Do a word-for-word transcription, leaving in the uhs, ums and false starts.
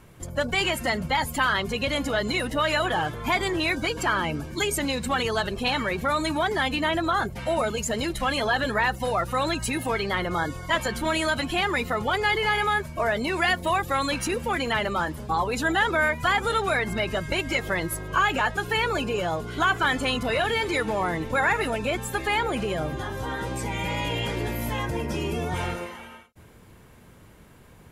The biggest and best time to get into a new Toyota. Head in here big time. Lease a new twenty eleven Camry for only one hundred ninety-nine dollars a month. Or lease a new twenty eleven RAV four for only two hundred forty-nine dollars a month. That's a twenty eleven Camry for one hundred ninety-nine dollars a month or a new RAV four for only two hundred forty-nine dollars a month. Always remember, five little words make a big difference. I got the family deal. LaFontaine Toyota in Dearborn, where everyone gets the family deal. LaFontaine, the family deal.